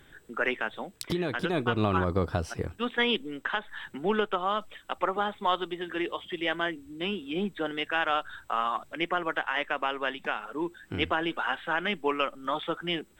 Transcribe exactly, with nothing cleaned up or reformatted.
गरेका छौं किन किन गर्न लाउनु भएको खास यो चाहिँ खास मूलतः प्रवासमा अझ विशेष गरी अस्ट्रेलियामा नै यही जन्मेका र नेपालबाट आएका बालबालिकाहरू नेपाली भाषा नै बोल्न नसक्ने